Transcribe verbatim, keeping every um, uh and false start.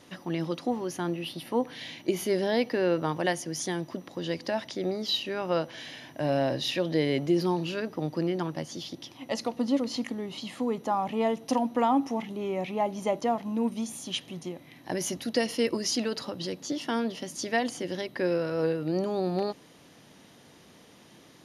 On les retrouve au sein du FIFO. Et c'est vrai que ben voilà, c'est aussi un coup de projecteur qui est mis sur, euh, sur des, des enjeux qu'on connaît dans le Pacifique. Est-ce qu'on peut dire aussi que le FIFO est un réel tremplin pour les réalisateurs novices, si je puis dire? Ah ben c'est tout à fait aussi l'autre objectif hein, du festival. C'est vrai que euh, nous, on monte